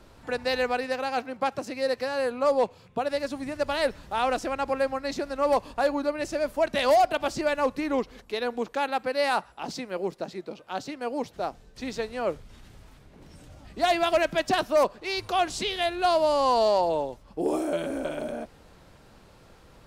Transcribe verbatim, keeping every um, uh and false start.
Prender el barril de Gragas, no impacta, se quiere quedar el lobo. Parece que es suficiente para él. Ahora se van a por Lemon Nation de nuevo. Ahí Wildomine se ve fuerte. Otra pasiva de Nautilus. Quieren buscar la pelea. Así me gusta, Sitos. Así me gusta. Sí, señor. Y ahí va con el pechazo. Y consigue el lobo. ¡Ué!